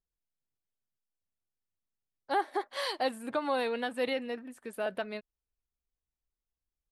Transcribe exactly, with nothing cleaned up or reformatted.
Es como de una serie de Netflix que está también.